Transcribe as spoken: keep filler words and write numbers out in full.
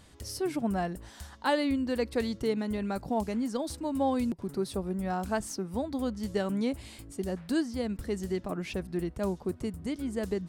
ce journal. À la une de l'actualité, Emmanuel Macron organise en ce moment une couteau survenue à Arras vendredi dernier. C'est la deuxième présidée par le chef de l'État aux côtés d'Elisabeth